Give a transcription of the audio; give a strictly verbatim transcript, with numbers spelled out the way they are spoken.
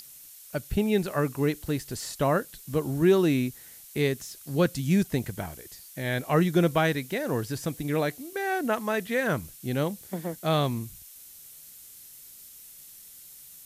opinions are a great place to start, but really it's what do you think about it? And are you going to buy it again? Or is this something you're like, man, not my jam, you know? Mm-hmm. Um,